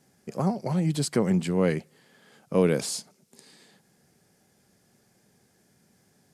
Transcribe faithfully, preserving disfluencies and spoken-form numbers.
Why don't, why don't you just go enjoy Otis?